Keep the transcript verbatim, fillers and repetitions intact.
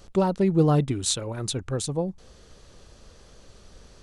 "Gladly will I do so," answered Percival.